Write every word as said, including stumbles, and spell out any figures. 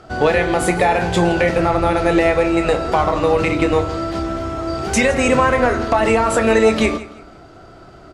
ഒരു M S സിക്കാരൻ ചൂണ്ടയിട്ട് നടന്നവനെന്ന ലേബലിൽ നിന്ന് പടർന്നുകൊണ്ടിരിക്കുന്നു. ചില തീരുമാനങ്ങൾ പരിഹാസങ്ങളിലേക്ക്